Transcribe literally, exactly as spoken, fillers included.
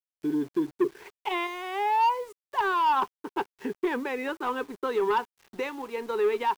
¡Eso! Bienvenidos a un episodio más de Muriendo de Bella.